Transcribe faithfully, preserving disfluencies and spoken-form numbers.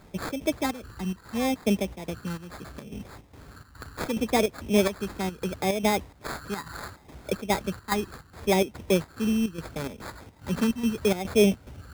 Sympathetic and parasympathetic nervous systems. Sympathetic nervous system is all about stress. It's about the fight, flight, or flee response. And sometimes it also